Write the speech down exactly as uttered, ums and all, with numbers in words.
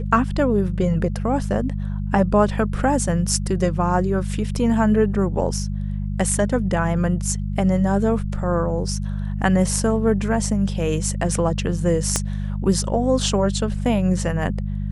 After we've been betrothed, I bought her presents to the value of fifteen hundred rubles, a set of diamonds and another of pearls, and a silver dressing case as large as this, with all sorts of things in it,